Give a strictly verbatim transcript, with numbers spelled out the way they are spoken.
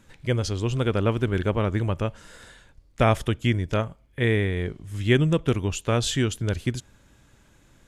Για να σας δώσω να καταλάβετε μερικά παραδείγματα, τα αυτοκίνητα ε, βγαίνουν από το εργοστάσιο στην αρχή της